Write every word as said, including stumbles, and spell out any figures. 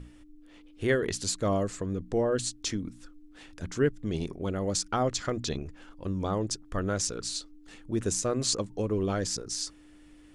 Here is the scar from the boar's tooth that ripped me when I was out hunting on Mount Parnassus with the sons of Autolycus.